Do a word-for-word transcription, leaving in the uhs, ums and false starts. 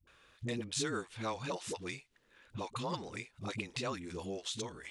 and observe how healthily, how calmly I can tell you the whole story.